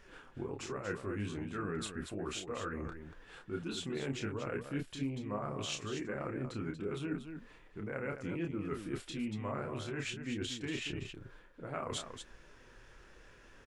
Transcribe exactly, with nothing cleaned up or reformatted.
We'll try for his endurance before starting. That this man should ride fifteen miles straight out into the desert, and that at the end of the fifteen miles there should be a station, a house,